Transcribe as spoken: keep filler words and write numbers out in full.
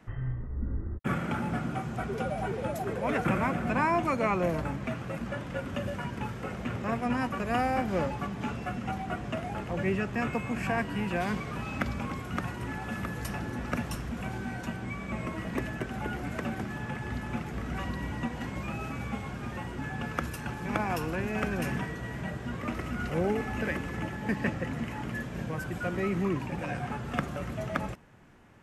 Olha, tá na trava, galera. Tava na trava. Alguém já tentou puxar aqui já. Galera. Outra. O negócio aqui tá bem ruim, galera.